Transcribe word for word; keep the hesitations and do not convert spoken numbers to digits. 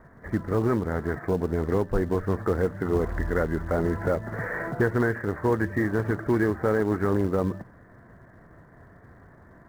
Program Rádia Slobodná Európa i bosansko-hercegovačkých rádiostánica. Ja som Ešref Chodiči, z našeg štúdia v Sarajevu želím vám